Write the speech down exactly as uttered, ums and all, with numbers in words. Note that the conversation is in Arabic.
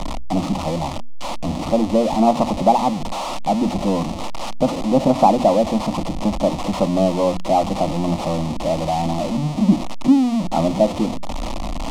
انا مش متخيلها، انت متخيل ازاي؟ انا اصلا كنت بلعب قبل الفطار، بس جت بس عليك اوقات لسه كنت بتفطر بتشرب ميه جوه وبتاع وتتعب هما صايم وبتاع يا جدعان عملتها كتير.